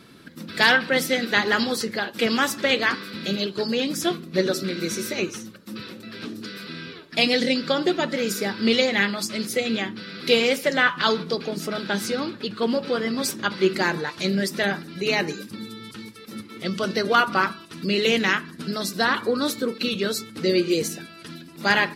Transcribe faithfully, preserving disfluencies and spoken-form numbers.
Karol presenta la música que más pega en el comienzo del dos mil dieciséis. En el rincón de Patricia, Milena nos enseña qué es la autoconfrontación y cómo podemos aplicarla en nuestro día a día. En Ponte Guapa, Milena nos da unos truquillos de belleza para